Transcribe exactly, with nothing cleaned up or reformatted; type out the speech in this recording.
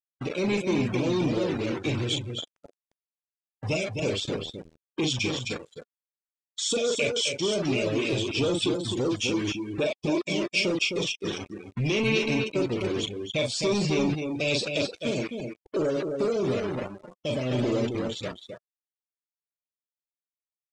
anything blameworthy in his life, that person is Joseph. So extraordinary is Joseph's virtue that throughout church history, many interpreters have seen him as a type or a forerunner of our Lord himself.